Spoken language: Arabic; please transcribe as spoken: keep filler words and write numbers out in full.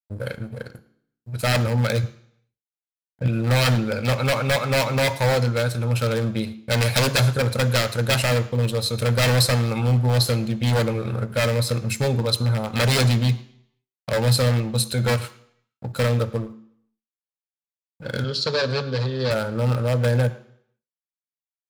بتاع اللي هم ايه النوع نوع نوع نوع نوع, نوع قواعد البيانات اللي هم شغالين بيه. يعني الحاجات دي على فكره بترجع بترجعش على الكولومز بس، بترجع له مثلا مونجو مثلا دي بي، ولا بترجع له مثلا مش مونجو بس اسمها ماريا دي بي، او مثلا بوستجر والكلام ده كله. البوستجر دي اللي هي نوع بيانات